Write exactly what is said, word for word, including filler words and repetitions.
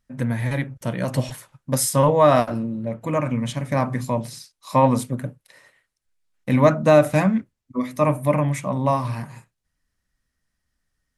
قد مهاري بطريقة تحفة، بس هو الكولر اللي مش عارف يلعب بيه خالص خالص بجد. الواد ده فاهم، لو احترف بره ما شاء الله.